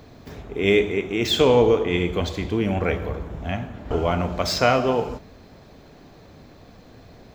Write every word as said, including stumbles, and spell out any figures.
E eso eh, constituye un récord. ¿eh? O ano pasado